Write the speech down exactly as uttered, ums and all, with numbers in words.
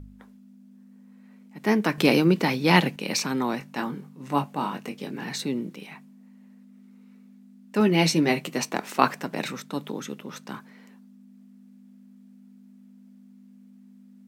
Ja tämän takia ei ole mitään järkeä sanoa, että on vapaa tekemään syntiä. Toinen esimerkki tästä fakta versus totuusjutusta